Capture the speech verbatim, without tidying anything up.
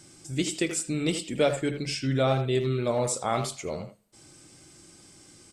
wichtigsten nicht überführten Schüler neben Lance Armstrong.